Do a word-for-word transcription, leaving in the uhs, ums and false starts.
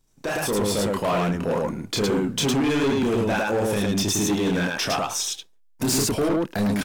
that's also quite important to, to really build that authenticity and that trust. The support and